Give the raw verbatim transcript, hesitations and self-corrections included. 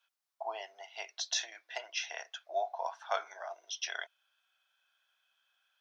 Gwynn hit two pinch-hit walk-off home runs during